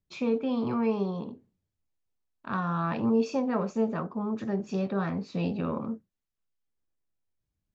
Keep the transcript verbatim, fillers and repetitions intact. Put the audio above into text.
确定，因为啊、因为现在我是在找工作的阶段，所以就